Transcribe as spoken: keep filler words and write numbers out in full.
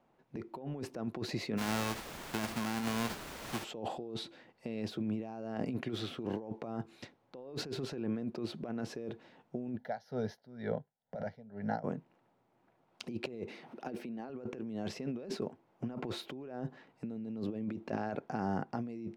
de cómo están posicionados las manos, sus ojos, eh, su mirada, incluso su ropa. Todos esos elementos van a ser un caso de estudio para Henry Nouwen. Y que al final va a terminar siendo eso, una postura en donde nos va a invitar a, a meditar